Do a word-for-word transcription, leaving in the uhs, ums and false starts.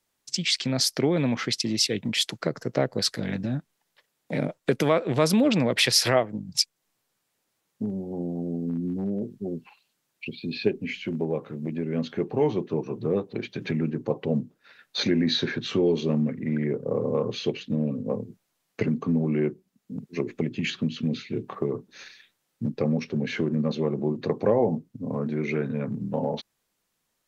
настроенному шестидесятничеству. Как-то так вы сказали, да? Это возможно вообще сравнивать? Ну, в шестидесятничестве была как бы деревенская проза тоже, да, то есть эти люди потом слились с официозом и, собственно, примкнули уже в политическом смысле к тому, что мы сегодня назвали бы ультраправым движением, но